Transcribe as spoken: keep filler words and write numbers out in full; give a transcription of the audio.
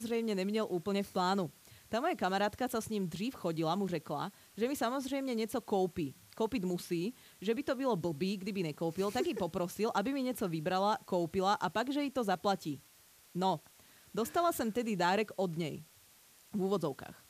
samozrejme neměl úplně v plánu. Tá moja kamarátka, co s ním dřív chodila, mu řekla, že mi samozřejmě něco koupí. Koupiť musí, že by to bylo blbý, kdyby nekoupil, tak ji poprosil, aby mi něco vybrala, koupila a pak, že ji to zaplatí. No, dostala jsem tedy dárek od nej. V úvodzovkách.